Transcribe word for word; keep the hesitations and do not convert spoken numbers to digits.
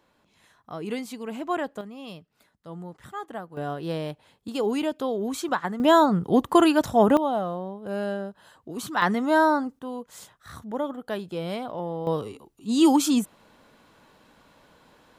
어, 이런 식으로 해버렸더니 너무 편하더라고요. 예, 이게 오히려 또 옷이 많으면 옷 고르기가 더 어려워요. 예, 옷이 많으면 또 아, 뭐라 그럴까 이게 어, 이 옷이 있...